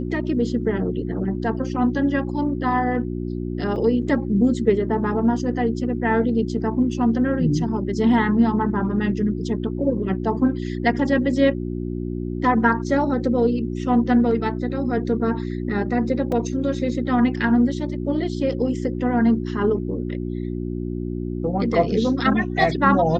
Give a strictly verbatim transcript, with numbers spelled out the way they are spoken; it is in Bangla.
টাকে বেশি প্রায়োরিটি দাও। আর তারপর সন্তান যখন তার আহ, ওইটা বুঝবে যে তার বাবা মা আসলে তার ইচ্ছাকে প্রায়োরিটি দিচ্ছে, তখন সন্তানেরও হুম, ইচ্ছা হবে যে হ্যাঁ আমিও আমার বাবা মায়ের জন্য কিছু একটা করবো। আর তখন দেখা যাবে যে তার বাচ্চাও হয়তো বা ওই সন্তান বা ওই বাচ্চাটাও হয়তো বা আহ, তার যেটা পছন্দ সে সেটা অনেক আনন্দের সাথে করলে সে ওই সেক্টরে অনেক ভালো করবে। তোমার এটা। কথার এবং সাথে আমার আমি মনে হয় যে বাবা মা একমত।